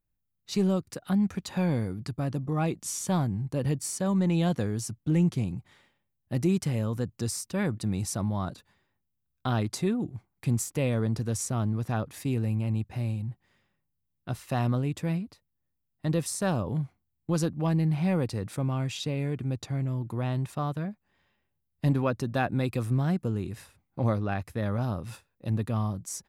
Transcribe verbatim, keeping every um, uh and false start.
She looked unperturbed by the bright sun that had so many others blinking, a detail that disturbed me somewhat. I, too, can stare into the sun without feeling any pain. A family trait? And if so, was it one inherited from our shared maternal grandfather? And what did that make of my belief, or lack thereof, in the gods?